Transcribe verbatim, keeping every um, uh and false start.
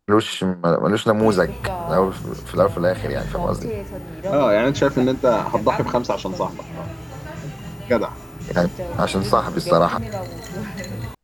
ملوش ملوش نموذج في الأول في الأول في الآخر يعني، فاهم قصدي؟ 마트에서는 이런 اه يعني انت شايف ان انت 약간 هتضحي بخمسة عشان صاحبك؟ اه، جدع. يعني عشان 진짜 صاحبي 우리가 الصراحة. 고민하고